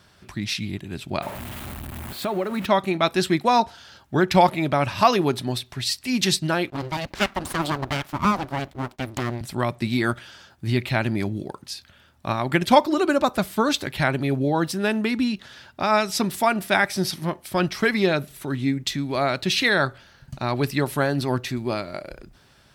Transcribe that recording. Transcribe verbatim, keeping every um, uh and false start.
appreciate it as well. So what are we talking about this week? Well, we're talking about Hollywood's most prestigious night when they pat themselves on the back for all the great work they've done throughout the year, the Academy Awards. Uh, we're going to talk a little bit about the first Academy Awards, and then maybe uh, some fun facts and some fun trivia for you to uh, to share uh, with your friends or to uh,